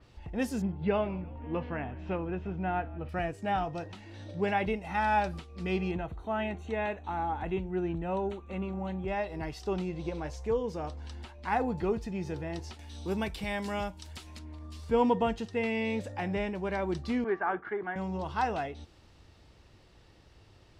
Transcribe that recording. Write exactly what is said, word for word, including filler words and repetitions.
And this is young LaFrance, so this is not LaFrance now, but when I didn't have maybe enough clients yet, uh, I didn't really know anyone yet, and I still needed to get my skills up, I would go to these events with my camera, film a bunch of things, and then what I would do is I would create my own little highlight.